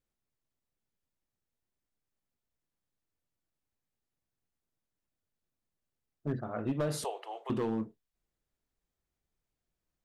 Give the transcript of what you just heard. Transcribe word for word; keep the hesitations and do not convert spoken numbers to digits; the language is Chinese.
为啥？一般首都不都